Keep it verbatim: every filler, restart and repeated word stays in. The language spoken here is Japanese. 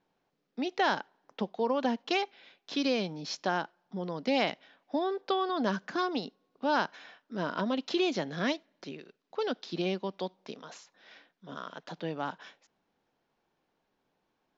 見たところだけきれいにしたもので、本当の中身は、まあ、あまりきれいじゃないっていう、こういうのをきれいごとって言います。まあ、例えば